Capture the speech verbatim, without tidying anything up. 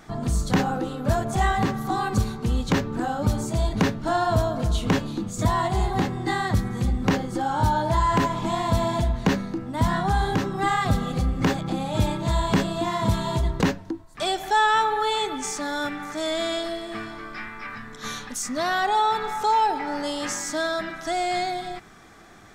The story wrote down in forms, read your prose and poetry. Started when nothing was all I had. Now I'm writing the end I had. If I win something, it's not unfortunately something.